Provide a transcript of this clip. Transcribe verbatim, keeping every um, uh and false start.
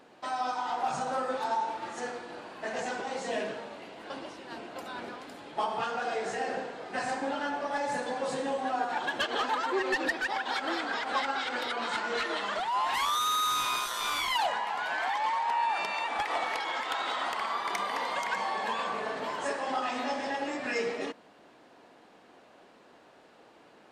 Uh, Ambassador, uh, nagkasama kayo, sir? Pampanga kayo, sir? Nasa Bulacan pa kayo, sir? Kung gusto nyo mga... Sir, kung makahinag ka ng libre,